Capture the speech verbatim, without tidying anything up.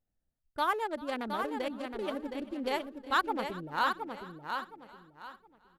காலாவதியான மருந்தை எப்படி எனக்கு கொடுத்தீங்க? பார்க்க மாட்டீங்களா?